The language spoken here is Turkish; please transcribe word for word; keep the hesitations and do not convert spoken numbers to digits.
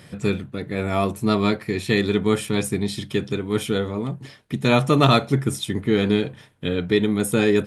Dur bak hani altına bak şeyleri boş ver senin şirketleri boş ver falan. Bir taraftan da haklı kız çünkü hani e, benim mesela